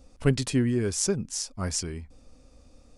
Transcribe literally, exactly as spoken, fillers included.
Twenty-two years since, I see.